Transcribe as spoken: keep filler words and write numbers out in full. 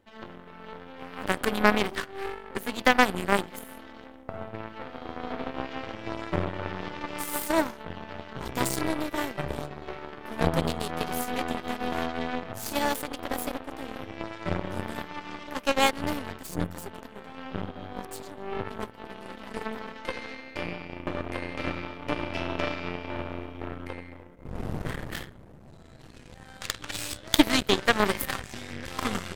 ラクにまみれた薄汚い願いです。そう、私の願いはね、この国に生きるすべての民が幸せに暮らせることよ。みんなかけがえのない私の家族だもの。もちろん今ここにいられる。気づいていたのですか、この